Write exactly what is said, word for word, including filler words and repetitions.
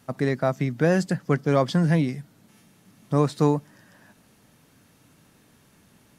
आपके लिए काफ़ी बेस्ट फुटवेयर ऑप्शंस हैं ये। दोस्तों